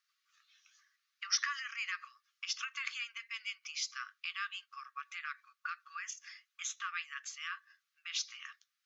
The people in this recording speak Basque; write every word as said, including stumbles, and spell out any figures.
Euskal Herrirako estrategia independentista eraginkor baterako gakoez eztabaidatzea bestea.